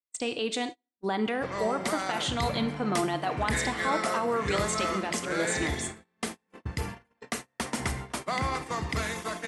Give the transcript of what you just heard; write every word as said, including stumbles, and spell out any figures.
estate agent, lender, or professional in Pomona that wants to help our real estate investor listeners.